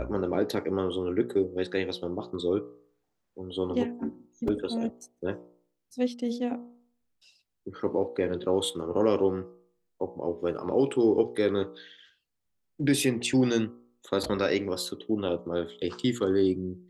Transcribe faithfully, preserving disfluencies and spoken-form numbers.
hat man im Alltag immer so eine Lücke, weiß gar nicht, was man machen soll. Und so eine ja, Mucke das halt, ne? Das ist wichtig, ja. Ich schraube auch gerne draußen am Roller rum, auch, auch am Auto auch gerne ein bisschen tunen, falls man da irgendwas zu tun hat, mal vielleicht tiefer legen,